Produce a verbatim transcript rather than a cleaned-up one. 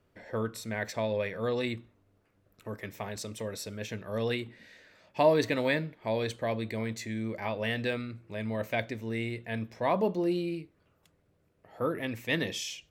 hurts Max Holloway early or can find some sort of submission early, Holloway's going to win. Holloway's probably going to outland him, land more effectively, and probably hurt and finish